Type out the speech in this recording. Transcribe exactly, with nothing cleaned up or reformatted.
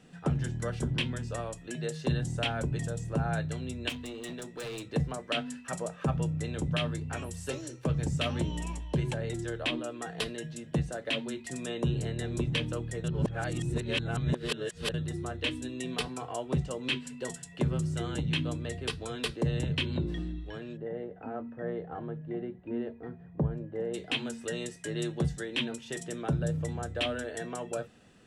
I'm just brushing rumors off, leave that shit inside, bitch I slide, don't need nothing in the way, that's my ride, hop up, hop up in the Rari, I don't say fucking sorry, bitch I exert all of my energy, this I got way too many enemies, that's okay, I used to get I'm in village, this my destiny, mama always told me, don't give up son, you gon' make it one day, mm. One day I pray, I'ma get it, get it, uh. One day I'ma slay and spit it, what's written, I'm shifting my life for my daughter and my wife.